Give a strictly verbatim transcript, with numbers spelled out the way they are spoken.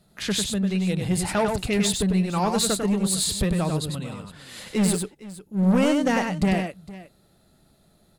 extra spending and his health care spending and all the stuff that he wants to spend all this money on is when that debt